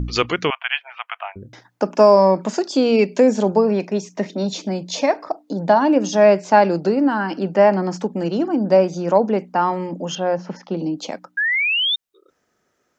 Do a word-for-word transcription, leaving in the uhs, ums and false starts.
запитувати різні запитання. Тобто, по суті, ти зробив якийсь технічний чек, і далі вже ця людина йде на наступний рівень, де їй роблять там уже софтскільний чек.